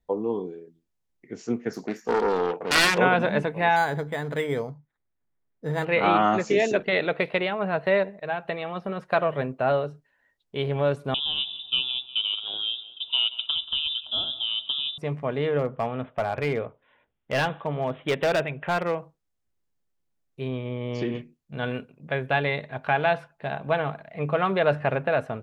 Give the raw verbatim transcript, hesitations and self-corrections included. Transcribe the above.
Pablo de- es el Jesucristo Ah, no, Redentor, eso, ¿no? eso Algo así. queda, eso queda en Río. Eso queda en Río. Y Ah, sí, inclusive lo sí. que, lo que queríamos hacer era, teníamos unos carros rentados y dijimos, no, tiempo libre, vámonos para Río. Eran como siete horas en carro y Sí. no, pues dale, acá las, ca- bueno, en Colombia las carreteras son